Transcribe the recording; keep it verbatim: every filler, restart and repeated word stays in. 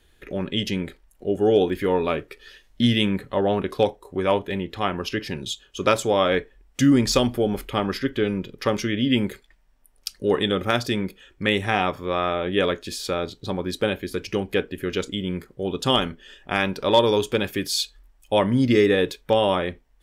on aging overall if you're like eating around the clock without any time restrictions. So that's why doing some form of time restricted, time restricted eating or intermittent fasting may have, uh, yeah, like just uh, some of these benefits that you don't get if you're just eating all the time. And a lot of those benefits are mediated by